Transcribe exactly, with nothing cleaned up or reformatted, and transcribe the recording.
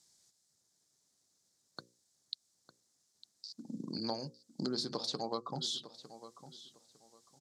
Non, me laisser partir en vacances.